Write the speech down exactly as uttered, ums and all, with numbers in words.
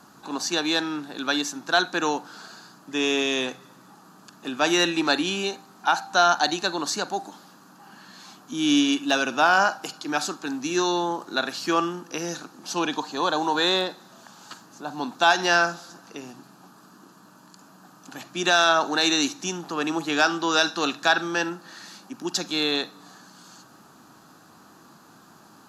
conocía bien el Valle Central, pero de el Valle del Limarí hasta Arica conocía poco. Y la verdad es que me ha sorprendido la región, es sobrecogedora. Uno ve las montañas, eh, respira un aire distinto. Venimos llegando de Alto del Carmen y pucha que